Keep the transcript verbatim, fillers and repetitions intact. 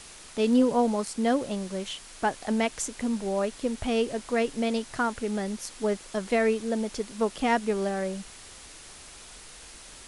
They knew almost no English, but a Mexican boy can pay a great many compliments with a very limited vocabulary.